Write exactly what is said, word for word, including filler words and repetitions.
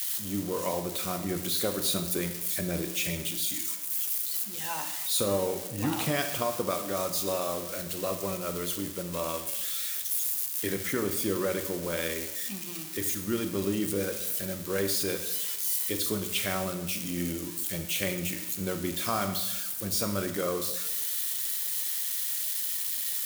you were all the time, you have discovered something and that it changes you. Yeah. So you wow. can't talk about God's love and to love one another as we've been loved in a purely theoretical way. Mm-hmm. If you really believe it and embrace it, it's going to challenge you and change you. And there'll be times when somebody goes,